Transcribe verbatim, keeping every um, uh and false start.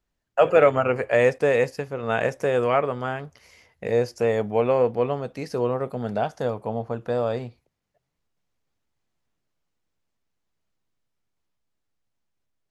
No, pero me refiero a este, este Fernan- este Eduardo, man, este, ¿vos lo, vos lo metiste, vos lo recomendaste o cómo fue el pedo ahí?